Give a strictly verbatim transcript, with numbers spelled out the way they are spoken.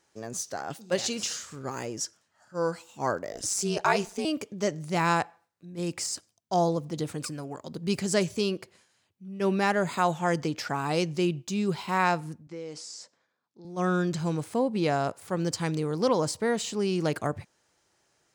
and stuff, but yes. she tries her hardest. See, I think that that makes all of the difference in the world, because I think no matter how hard they try, they do have this learned homophobia from the time they were little, especially like our